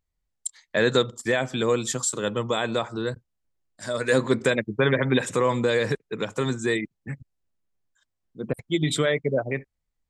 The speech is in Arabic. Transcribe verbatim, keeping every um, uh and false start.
يعني ده بتعرف اللي هو الشخص الغلبان بقى قاعد لوحده ده. هو ده كنت انا كنت انا بحب الاحترام ده. الاحترام ازاي؟ بتحكي لي شويه كده حاجات.